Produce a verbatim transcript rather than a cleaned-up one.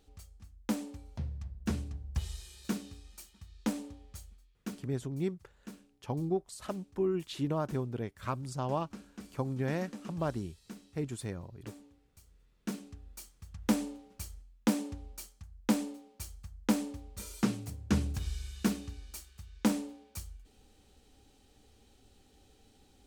김혜숙님, 전국 산불 진화 대원들의 감사와 격려의 한마디 해주세요. 이렇게.